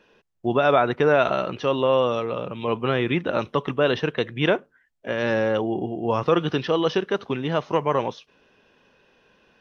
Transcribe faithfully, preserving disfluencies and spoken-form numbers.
وبقى بعد كده ان شاء الله لما ربنا يريد انتقل بقى لشركه كبيره. آه، و- وهتارجت ان شاء الله شركه تكون ليها فروع بره مصر.